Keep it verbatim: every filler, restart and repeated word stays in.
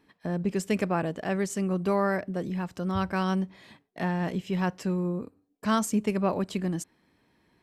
Uh, because think about it, every single door that you have to knock on, uh, if you had to constantly think about what you're going to